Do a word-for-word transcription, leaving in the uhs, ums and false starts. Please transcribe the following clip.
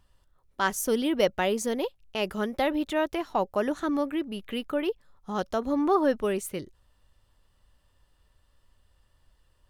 পাচলিৰ বেপাৰীজনে এঘণ্টাৰ ভিতৰতে সকলো সামগ্ৰী বিক্ৰী কৰি হতভম্ব হৈ পৰিছিল।